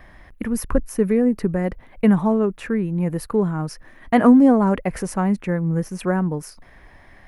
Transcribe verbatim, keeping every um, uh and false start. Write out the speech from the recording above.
It was put severely to bed in a hollow tree near the schoolhouse, and only allowed exercise during Melissa's rambles.